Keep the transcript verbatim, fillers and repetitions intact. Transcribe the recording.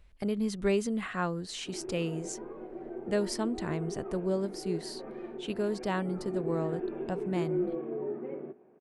and in his brazen house she stays, though sometimes, at the will of Zeus, she goes down into the world of men.